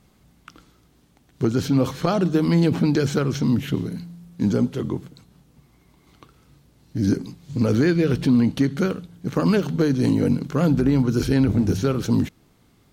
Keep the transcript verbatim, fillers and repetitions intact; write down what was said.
wo das noch vor der Minion von der Sarasa Mishuwe, in seinem Taguf. Und als er wäre in den Kippur, ich frage nicht bei den Jungen, ich frage den, wo das eine von der Sarasa Mishuwe,